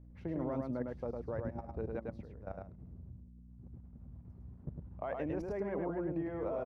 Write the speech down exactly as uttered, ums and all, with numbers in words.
actually going to run some exercises right now to demonstrate that. All right, in this segment, we're going to do uh,